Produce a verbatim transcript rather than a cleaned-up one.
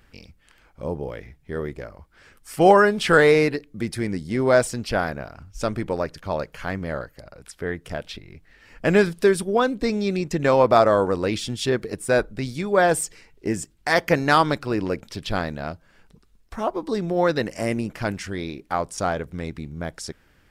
Oh boy, here we go. Foreign trade between the U S and China. Some people like to call it Chimerica. It's very catchy. And if there's one thing you need to know about our relationship, it's that the U S is economically linked to China, probably more than any country outside of maybe Mexico.